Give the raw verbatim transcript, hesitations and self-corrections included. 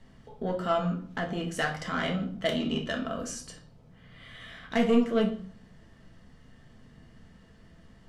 will come at the exact time that you need them most. I think like